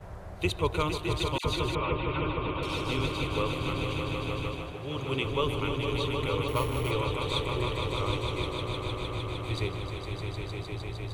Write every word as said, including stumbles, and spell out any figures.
This podcast is sponsored by Unity Wealth Management, award-winning wealth managers who go above and beyond to support society. Visit